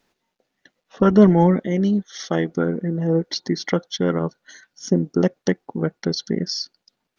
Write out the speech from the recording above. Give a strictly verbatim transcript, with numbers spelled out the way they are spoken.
Furthermore, any fiber inherits the structure of symplectic vector space.